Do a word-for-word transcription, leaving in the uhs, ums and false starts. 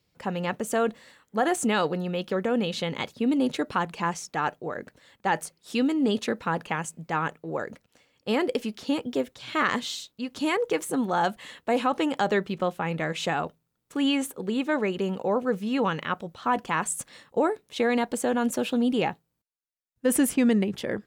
Coming episode, let us know when you make your donation at human nature podcast dot org. That's human nature podcast dot org. And if you can't give cash, you can give some love by helping other people find our show. Please leave a rating or review on Apple Podcasts or share an episode on social media. This is Human Nature,